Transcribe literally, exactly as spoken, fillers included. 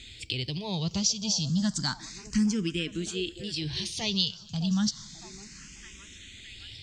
ですけれども、私自身にがつが誕生日で無事にじゅうはっさいになりました。